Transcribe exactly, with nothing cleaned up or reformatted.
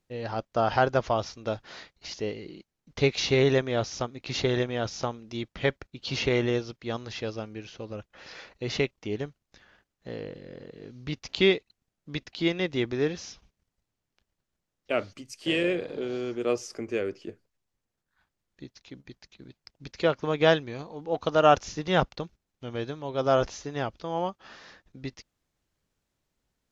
E, hatta her defasında işte e, tek şeyle mi yazsam, iki şeyle mi yazsam deyip hep iki şeyle yazıp yanlış yazan birisi olarak eşek diyelim. E, bitki bitkiye ne diyebiliriz? Ya bitkiye E, e, biraz sıkıntı ya bitki. bitki bitki bitki bitki aklıma gelmiyor. O, o kadar artistliğini yaptım Mehmet'im. O kadar artistliğini yaptım ama bitki